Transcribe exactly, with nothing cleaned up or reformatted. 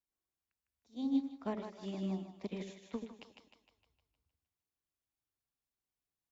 Кинь в корзину три штуки.